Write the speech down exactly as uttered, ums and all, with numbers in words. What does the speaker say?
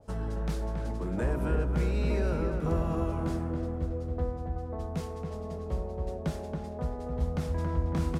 we'll never be apart.